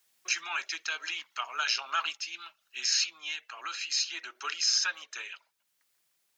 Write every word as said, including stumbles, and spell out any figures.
Le document est établi par l'agent maritime et signé par l'officier de police sanitaire.